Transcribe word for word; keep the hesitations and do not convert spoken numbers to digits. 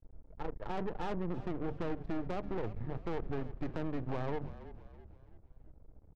I, I, I didn't think we played too badly. I thought they defended well.